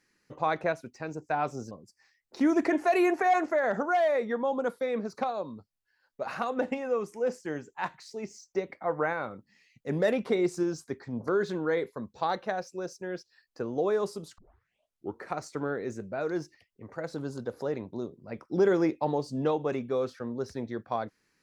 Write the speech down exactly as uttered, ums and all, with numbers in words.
podcast with tens of thousands of downloads. Cue the confetti and fanfare. Hooray, your moment of fame has come. But how many of those listeners actually stick around? In many cases, the conversion rate from podcast listeners to loyal subscribers or customer is about as impressive as a deflating balloon. Like literally almost nobody goes from listening to your podcast